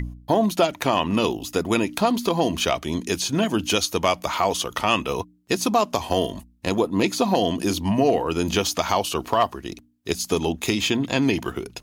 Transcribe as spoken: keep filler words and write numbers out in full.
Homes dot com knows that when it comes to home shopping, it's never just about the house or condo. It's about the home. And what makes a home is more than just the house or property. It's the location and neighborhood.